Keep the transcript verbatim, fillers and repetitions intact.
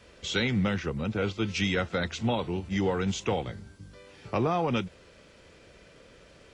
Same measurement as the G F X model you are installing. Allow an